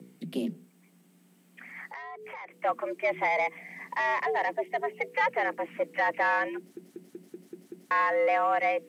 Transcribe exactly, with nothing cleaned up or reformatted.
Perché? Uh, certo, con piacere. Uh, allora, questa passeggiata è una passeggiata alle ore